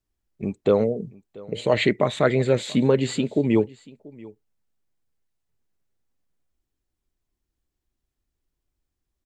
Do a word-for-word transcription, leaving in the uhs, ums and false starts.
Então, eu só achei passagens acima de cinco mil.